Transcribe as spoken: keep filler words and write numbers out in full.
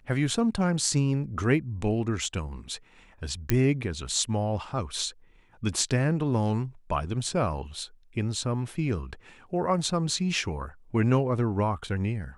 Have you sometimes seen great boulder stones, as big as a small house, that stand alone by themselves in some field or on some seashore where no other rocks are near?